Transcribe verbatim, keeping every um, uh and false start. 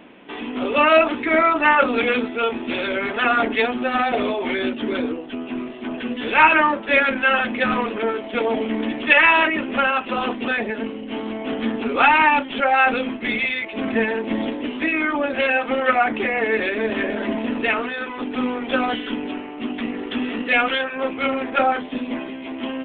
I love a girl that lives up there, and I guess I always will. But I don't dare knock on her door. Daddy's my boss man, so I try to be content, here whenever I can. Down in the boondocks, down in the boondocks.